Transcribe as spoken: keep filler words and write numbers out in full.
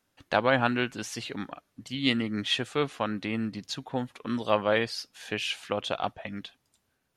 Dabei handelt es sich um diejenigen Schiffe, von denen die Zukunft unserer Weißfischflotte abhängt.